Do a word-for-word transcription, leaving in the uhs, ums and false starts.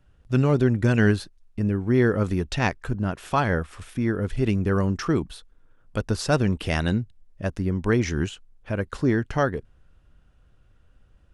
The Northern gunners in the rear of the attack could not fire for fear of hitting their own troops, but the Southern cannon at the embrasures had a clear target.